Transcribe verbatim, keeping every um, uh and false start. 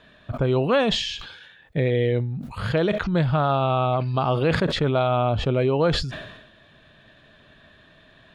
אתה יורש, חלק מהמערכת של היורש